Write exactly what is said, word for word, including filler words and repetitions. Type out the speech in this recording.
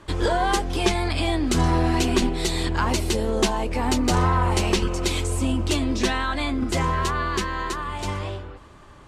Looking in mine, I feel like I might sink and drown and die.